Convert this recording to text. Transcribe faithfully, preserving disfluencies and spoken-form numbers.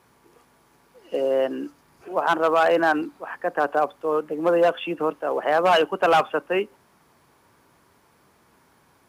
waxaan rabaa inaan wax ka taataabto degmada Yaaqshiid horta waxyaabaha ay ku talaabsatay